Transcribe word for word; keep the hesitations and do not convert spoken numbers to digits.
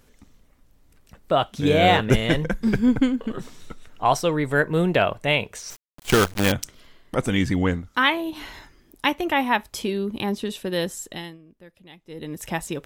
Fuck yeah, yeah. man. Also, Revert Mundo. Thanks. Sure, yeah. That's an easy win. I I think I have two answers for this, and they're connected, and it's Cassiopeia